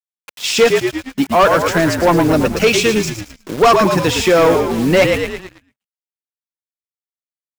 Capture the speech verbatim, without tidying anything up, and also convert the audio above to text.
Shift, the art of transforming limitations. Welcome to the show, Nick.